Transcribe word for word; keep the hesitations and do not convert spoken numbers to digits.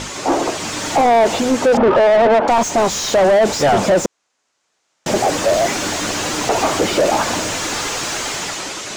Uh, can you give me uh, real fast now, Schwebs? Yeah. Because up there. Push it off.